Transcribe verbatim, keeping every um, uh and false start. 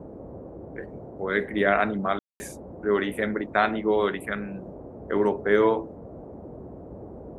poder criar animales de origen británico, de origen europeo,